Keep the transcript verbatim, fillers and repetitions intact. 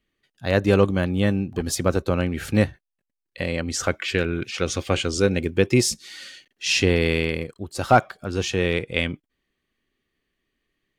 היה דיאלוג מעניין במסיבת העיתונאים לפני המשחק של, של הסופש הזה נגד בטיס, שהוא צחק על זה שהם